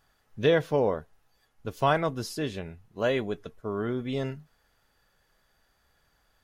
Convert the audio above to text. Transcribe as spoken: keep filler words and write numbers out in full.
Therefore, the final decision lay with the Peruvian